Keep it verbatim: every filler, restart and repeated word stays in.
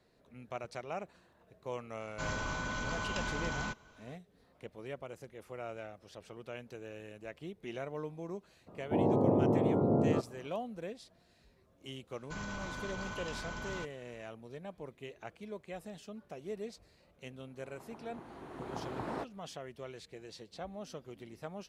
para charlar con eh, una chica chilena, ¿eh? que podría parecer que fuera de, pues, absolutamente de, de aquí, Pilar Bolumburu, que ha venido con Materium desde Londres y con una historia muy interesante, eh, Almudena, porque aquí lo que hacen son talleres en donde reciclan los elementos más habituales que desechamos o que utilizamos